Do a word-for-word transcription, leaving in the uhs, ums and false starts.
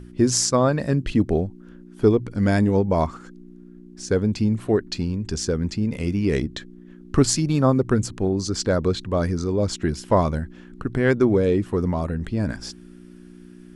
His son and pupil, Philipp Emanuel Bach, seventeen fourteen to seventeen eighty-eight, proceeding on the principles established by his illustrious father, prepared the way for the modern pianist.